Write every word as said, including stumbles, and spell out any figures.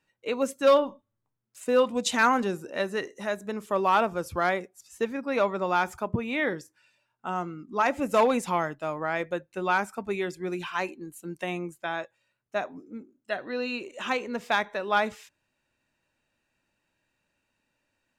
it was still filled with challenges, as it has been for a lot of us, right? Specifically over the last couple of years. Um, life is always hard though, right? But the last couple of years really heightened some things that that that really heightened the fact that life